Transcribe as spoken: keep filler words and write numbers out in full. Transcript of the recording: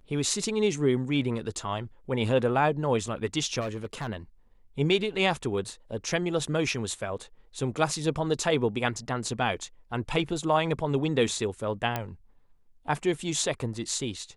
He was sitting in his room reading at the time when he heard a loud noise like the discharge of a cannon. Immediately afterwards, a tremulous motion was felt, some glasses upon the table began to dance about, and papers lying upon the window-sill fell down. After a few seconds it ceased.